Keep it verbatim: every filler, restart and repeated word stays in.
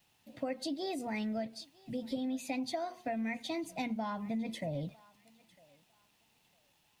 The Portuguese language became essential for merchants involved in the trade.